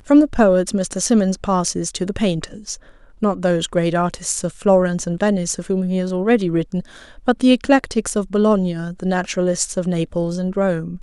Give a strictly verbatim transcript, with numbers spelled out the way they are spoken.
From the poets Mister Symonds passes to the painters, not those great artists of Florence and Venice of whom he has already written, but the eclectics of Bologna, the naturalists of Naples and Rome.